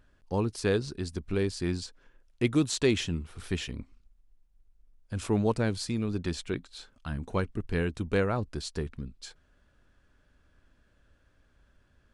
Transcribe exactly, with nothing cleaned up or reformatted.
All it says is the place is a good station for fishing. And from what I have seen of the district, I am quite prepared to bear out this statement.